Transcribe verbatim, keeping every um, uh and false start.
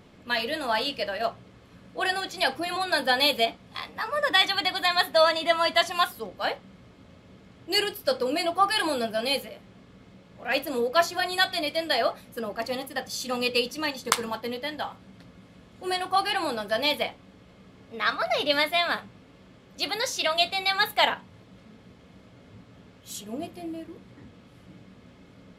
まあいるのはいいけどよ、俺のうちには食い物なんざねえぜ。あんなもの大丈夫でございます。どうにでもいたします。そうかい。寝るっつったっておめえのかけるもんなんざねえぜ。俺はいつもおかしわになって寝てんだよ。そのおかしわのやつだって広げて一枚にして車って寝てんだ。おめえのかけるもんなんざねえぜ。なものいりませんわ。自分の広げて寝ますから。広げて寝る？